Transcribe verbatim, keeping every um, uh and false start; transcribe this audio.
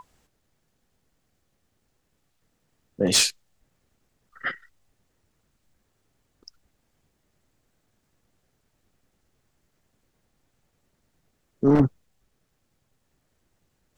ماشي. مم.